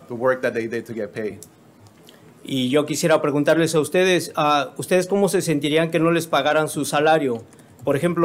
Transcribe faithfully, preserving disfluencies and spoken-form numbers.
the work that they did to get paid. Y yo quisiera preguntarles a ustedes, uh, ¿ustedes cómo se sentirían que no les pagaran su salario? Por ejemplo,